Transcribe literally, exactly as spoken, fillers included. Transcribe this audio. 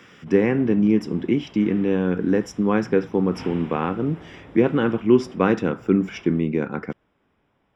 Dan, der Nils und ich, die in der letzten Wiseguys-Formation waren, wir hatten einfach Lust, weiter fünfstimmige A Cappella